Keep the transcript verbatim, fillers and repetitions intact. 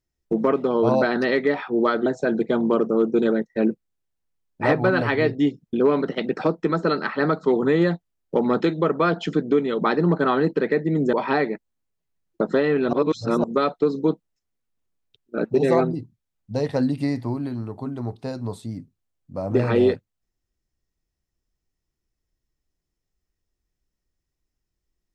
وبرضه هو اه بقى ناجح وبقى بيسأل بكام برضه والدنيا بقت حلوه. لا بحب انا بقول لك الحاجات ايه. دي اللي هو بتح- بتحط مثلا احلامك في اغنيه، واما تكبر بقى تشوف الدنيا. وبعدين هم كانوا عاملين التراكات دي من زمان حاجه، ففاهم اه لما تبص لما مثلا بقى بتظبط، لا ده يا الدنيا جامده. صاحبي، ده يخليك ايه تقول ان لكل مجتهد نصيب، دي بامانه حقيقه. يعني.